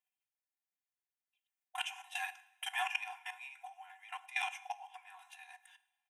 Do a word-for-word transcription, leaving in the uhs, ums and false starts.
그죠. 이제 두 명 중에 한 명이 공을 위로 띄워주고 한 명은 이제